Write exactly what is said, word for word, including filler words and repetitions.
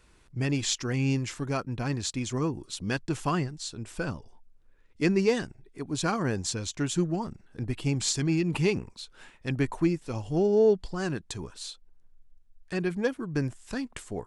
Many strange, forgotten dynasties rose, met defiance, and fell. In the end, it was our ancestors who won and became simian kings and bequeathed a whole planet to us, and have never been thanked for